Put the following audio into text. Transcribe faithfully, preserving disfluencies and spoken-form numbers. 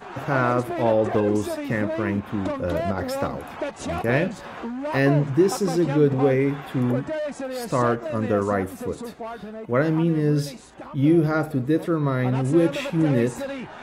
have all those camp rank to uh, maxed out, okay? And this is a good way to start on the right foot. What I mean is you have to determine which unit